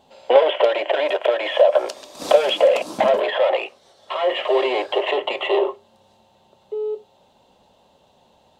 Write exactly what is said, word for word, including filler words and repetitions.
Lows thirty-three to thirty-seven. Thursday, partly sunny. Highs forty-eight to fifty-two.